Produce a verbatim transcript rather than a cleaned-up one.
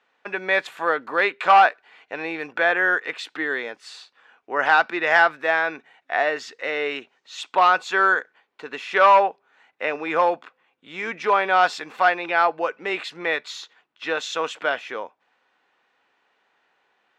to Mitts for a great cut and an even better experience. We're happy to have them as a sponsor to the show, and we hope you join us in finding out what makes Mitts just so special.